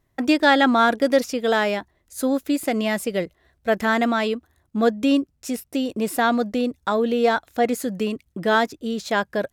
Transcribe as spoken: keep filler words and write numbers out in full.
ആദ്യകാല മാർഗ്ഗദർശികളായ സൂഫി സന്യാസികൾ പ്രധാനമായും മൊദ്ദീൻ ചിസ്തി നിസാമുദ്ദീൻ ഔലിയ ഫരിസുദ്ദീൻ gauge E Shakar